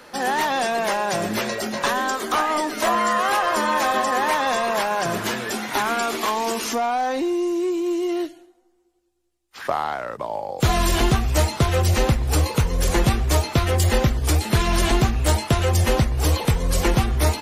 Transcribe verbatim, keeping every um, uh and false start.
Fireball.